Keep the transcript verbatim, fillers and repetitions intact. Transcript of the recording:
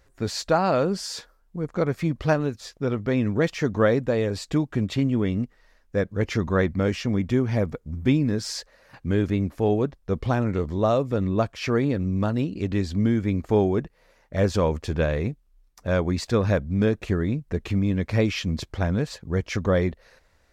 The stars, we've got a few planets that have been retrograde. They are still continuing that retrograde motion. We do have Venus moving forward, the planet of love and luxury and money. It is moving forward as of today. Uh, we still have Mercury, the communications planet, retrograde.